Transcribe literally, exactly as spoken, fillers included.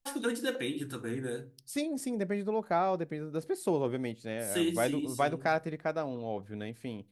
Acho que o grande depende também, né? Sim, sim, depende do local, depende das pessoas, obviamente, né? Sim, Vai sim, do, vai do sim. caráter de cada um, óbvio, né? Enfim.